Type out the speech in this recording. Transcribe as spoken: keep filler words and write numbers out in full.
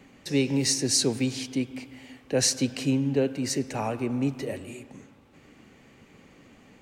Deswegen ist es so wichtig, dass die Kinder diese Tage miterleben.